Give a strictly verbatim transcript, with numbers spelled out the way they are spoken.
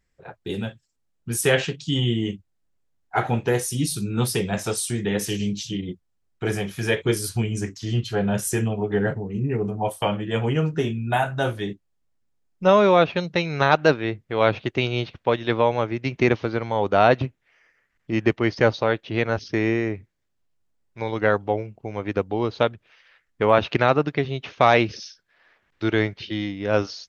vale a pena. Você acha que acontece isso? Não sei, nessa sua ideia, se a gente, por exemplo, fizer coisas ruins aqui, a gente vai nascer num lugar ruim ou numa família ruim, ou não tem nada a ver? Não, eu acho que não tem nada a ver. Eu acho que tem gente que pode levar uma vida inteira fazendo maldade e depois ter a sorte de renascer num lugar bom, com uma vida boa, sabe? Eu acho que nada do que a gente faz durante as